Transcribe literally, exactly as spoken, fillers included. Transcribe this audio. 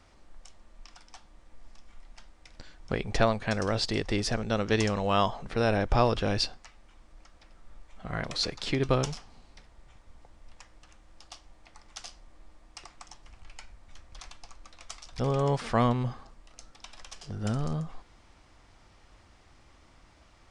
But you can tell I'm kind of rusty at these. Haven't done a video in a while. And for that, I apologize. Alright, we'll say Qdebug. Hello from the